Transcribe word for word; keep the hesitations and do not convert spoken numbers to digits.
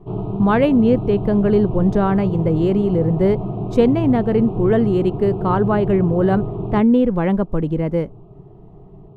மழை நீர்த்தேக்கங்களில் ஒன்றான இந்த ஏரியிலிருந்து சென்னை நகரின் புழல் ஏரிக்கு கால்வாய்கள் மூலம் தண்ணீர் வழங்கப்படுகிறது.